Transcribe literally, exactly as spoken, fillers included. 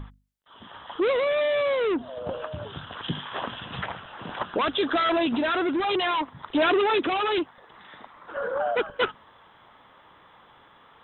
Woo-hoo! Watch it, Carly. Get out of his way now. Get out of the way, Carly.